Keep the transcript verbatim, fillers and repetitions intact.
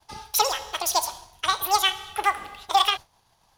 przemija na tym świecie, ale zmierza ku Bogu.